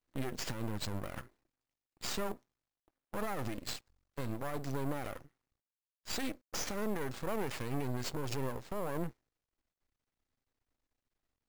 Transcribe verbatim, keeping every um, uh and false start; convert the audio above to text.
weird standards on there. So, what are these, and why do they matter? See, standard for everything in this most general form